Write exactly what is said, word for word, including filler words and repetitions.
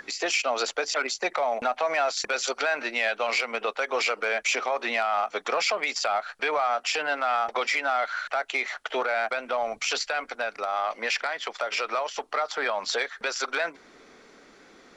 ze specjalistyką, natomiast bezwzględnie dążymy do tego, żeby przychodnia w Groszowicach była czynna w godzinach takich, które będą przystępne dla mieszkańców, także dla osób pracujących, bezwzględnie